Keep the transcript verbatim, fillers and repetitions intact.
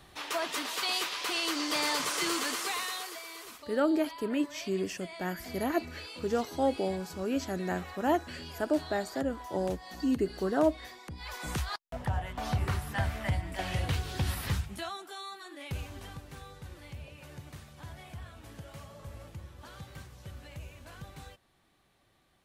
بدانگه که می چیره شد بر خرد، کجا خواب و آسایش اندر خورد، سبک بر سر آبگیر گلاب.